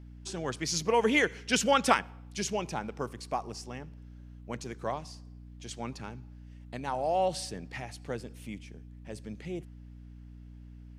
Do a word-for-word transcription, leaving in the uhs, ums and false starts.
and worse. But he says, but over here, just one time, just one time, the perfect spotless lamb went to the cross, just one time. And now all sin, past, present, future, has been paid.